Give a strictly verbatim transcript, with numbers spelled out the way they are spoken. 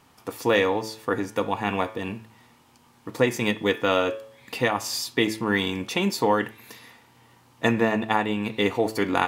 the flails for his double hand weapon, replacing it with a Chaos Space Marine chainsword, and then adding a holstered